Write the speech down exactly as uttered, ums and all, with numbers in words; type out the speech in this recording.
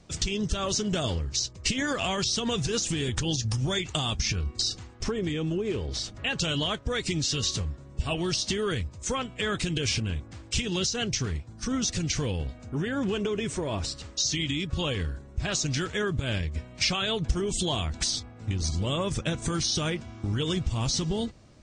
fifteen thousand dollars. Here are some of this vehicle's great options: premium wheels, anti-lock braking system, power steering, front air conditioning, keyless entry, cruise control, rear window defrost, C D player, passenger airbag, child-proof locks. Is love at first sight really possible?